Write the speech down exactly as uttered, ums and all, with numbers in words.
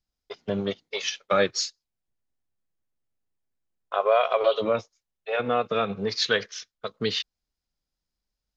Nämlich die Schweiz. Aber, aber du warst sehr nah dran. Nicht schlecht. Hat mich